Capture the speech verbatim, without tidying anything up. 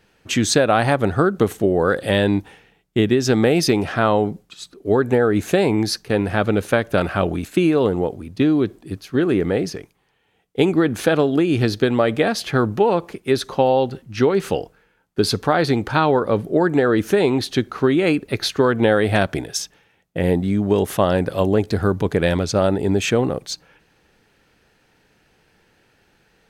which you said I haven't heard before, and it is amazing how just ordinary things can have an effect on how we feel and what we do. It, it's really amazing. Ingrid Fettel-Lee has been my guest. Her book is called Joyful: The Surprising Power of Ordinary Things to Create Extraordinary Happiness. And you will find a link to her book at Amazon in the show notes.